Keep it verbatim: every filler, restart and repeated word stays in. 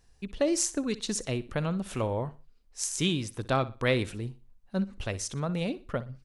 He placed the witch's apron on the floor, seized the dog bravely, and placed him on the apron.